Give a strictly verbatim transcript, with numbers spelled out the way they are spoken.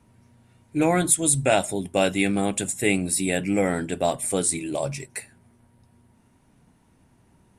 Lawrence was baffled by the amount of things he had learned about fuzzy logic.